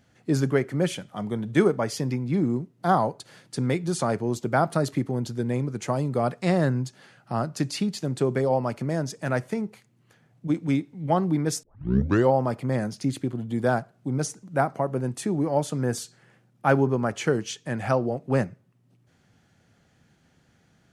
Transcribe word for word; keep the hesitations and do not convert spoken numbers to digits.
is the Great Commission. I'm going to do it by sending you out to make disciples, to baptize people into the name of the triune God, and uh, to teach them to obey all my commands. And I think we, we one, we miss obey all my commands, teach people to do that. We miss that part, but then two, we also miss I will build my church and hell won't win.